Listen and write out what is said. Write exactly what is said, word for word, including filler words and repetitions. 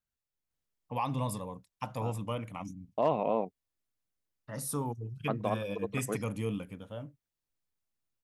هو عنده نظره برضه، حتى وهو في البايرن كان عنده نظرة. اه اه تحسه واخد عنده عنده نظرة تيست كويسة. جارديولا كده، فاهم؟